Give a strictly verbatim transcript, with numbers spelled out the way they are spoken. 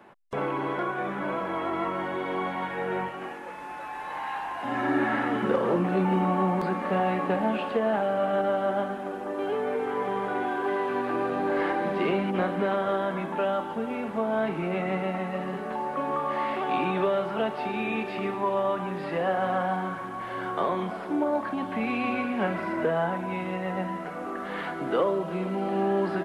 Дом ли музыкой дождя, день над нами проплывает, и возвратить его нельзя. Он смолкнет и растает долгой музыкой.